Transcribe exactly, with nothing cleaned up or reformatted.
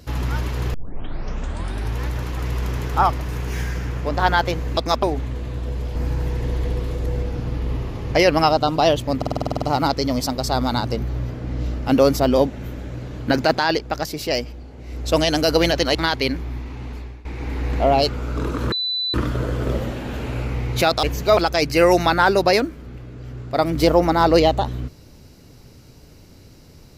Ah, puntahan natin. At nga po. Ayun mga katambayers, puntahan natin yung isang kasama natin. Andoon sa loob. Nagtatali pa kasi siya eh. So ngayon ang gagawin natin ay natin. Alright. Shout out. Let's go. Wala kay Jerome Manalo ba yun? Parang Jerome Manalo yata.